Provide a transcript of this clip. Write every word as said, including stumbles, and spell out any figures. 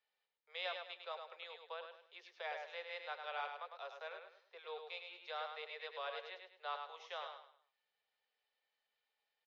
मैं अपनी कंपनी उप्पर इस फैसले दे नकारात्मक असर ते लोकें गी जान देने दे बारे च नाखुश आं।